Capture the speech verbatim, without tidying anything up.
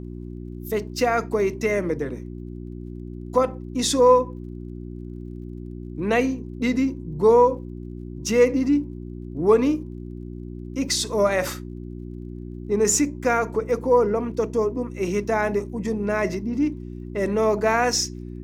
fecca koye temedere code iso nayi ɗiɗi goo jeeɗiɗi woni X O F ina sikka ko eko lomtoto ɗum e hitande ujunnaji ɗiɗi e nogas